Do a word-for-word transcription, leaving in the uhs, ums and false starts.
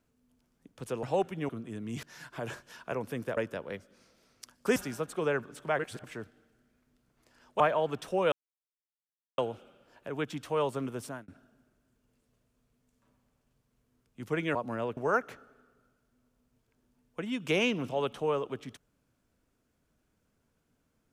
He puts a little hope in you, in me. I, I don't think that right that way. Ecclesiastes, let's go there. Let's go back to Scripture. Why all the toil at which he toils under the sun? You're putting your a lot more eloquent work. What do you gain with all the toil at which you toil?